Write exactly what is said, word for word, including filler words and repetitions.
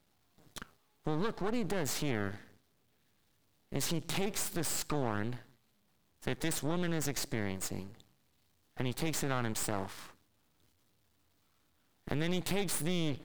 Well, look, what he does here is he takes the scorn that this woman is experiencing, and he takes it on himself. And then he takes the